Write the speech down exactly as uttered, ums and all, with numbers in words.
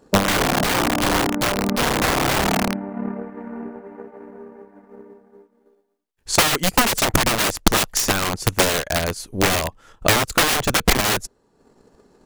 So you can get some pretty nice pluck sounds there as well. Uh, let's go into the pads.